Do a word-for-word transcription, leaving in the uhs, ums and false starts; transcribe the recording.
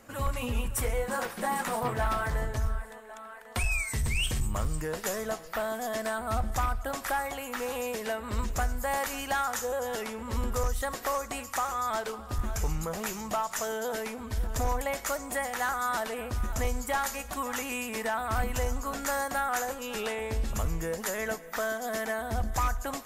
മംഗളപ്പന പാട്ടും കളിമേളം പന്തരിലാകയും ഘോഷം പൊടി പാറും ഉമ്മയും ബാപ്പയും മോളെ കൊഞ്ചലാലെ നെഞ്ചാകെ കുളിരായി ലംഘുന്ന നാളല്ലേ മംഗളപ്പന പാട്ടും